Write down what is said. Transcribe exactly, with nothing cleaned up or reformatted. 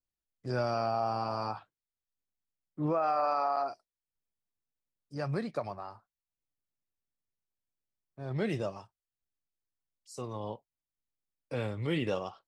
いやー、うわー、いや、無理かもな。うん、無理だわ。その、うん、無理だわ。